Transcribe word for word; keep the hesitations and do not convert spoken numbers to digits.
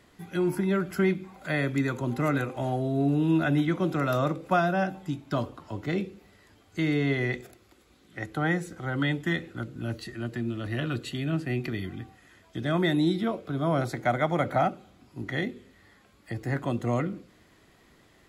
un finger trip eh, video controller o un anillo controlador para TikTok, ¿ok? Eh, esto es realmente, la, la, la tecnología de los chinos es increíble. Yo tengo mi anillo, primero bueno, se carga por acá, ¿ok? Este es el control.